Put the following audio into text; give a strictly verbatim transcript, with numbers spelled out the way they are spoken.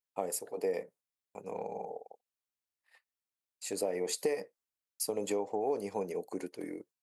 はい、そこで、あの、取材をして、その情報を日本に送るという